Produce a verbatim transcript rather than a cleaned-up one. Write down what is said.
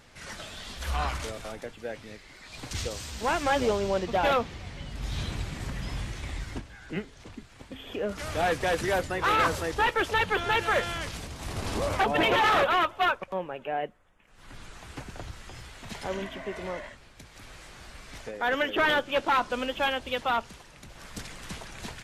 Ah, bro, I got you back, Nick. Let's go. Why am I the only one to die? Guys, guys, we got a sniper, ah, we got a sniper. Sniper, sniper, sniper! I'm picking out! Oh, fuck! Oh my god. Why wouldn't you pick him up? Okay, Alright, I'm gonna try not to get popped. I'm gonna try not to get popped.